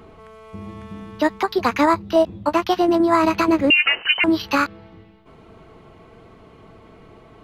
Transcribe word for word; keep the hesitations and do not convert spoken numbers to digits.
ちょっと気が変わって、おだけ攻めには新たな軍にした。